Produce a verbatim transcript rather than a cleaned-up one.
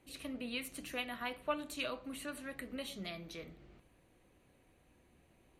Which can be used to train a high-quality open source recognition engine.